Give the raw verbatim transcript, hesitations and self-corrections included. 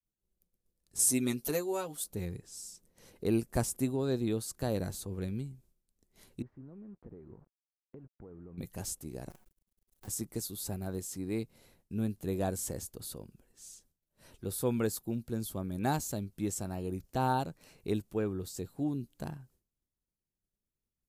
Si me entrego a ustedes, el castigo de Dios caerá sobre mí. Y si no me entrego, el pueblo me castigará. Así que Susana decide no entregarse a estos hombres. Los hombres cumplen su amenaza, empiezan a gritar, el pueblo se junta.